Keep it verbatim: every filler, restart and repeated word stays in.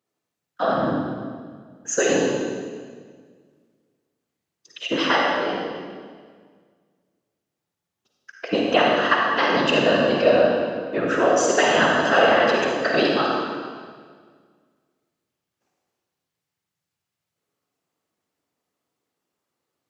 嗯，所以去海边。可以调海，那你觉得那个，比如说西班牙、葡萄牙这种可以吗？